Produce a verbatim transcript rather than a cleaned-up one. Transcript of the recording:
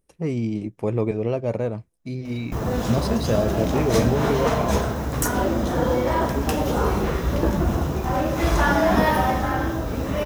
y pues lo que dura la carrera. Y no sé, o sea, como te digo, vengo de un lugar